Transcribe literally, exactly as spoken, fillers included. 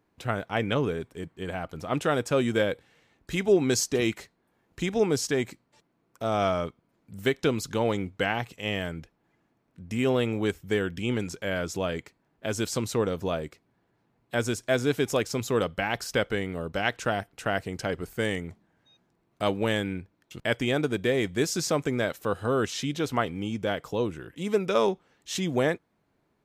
trying. I know that it, it happens. I'm trying to tell you that people mistake people mistake uh, victims going back and dealing with their demons as like as if some sort of like as if, as if it's like some sort of backstepping or backtrack tracking type of thing. Uh, when at the end of the day, this is something that for her, she just might need that closure, even though she went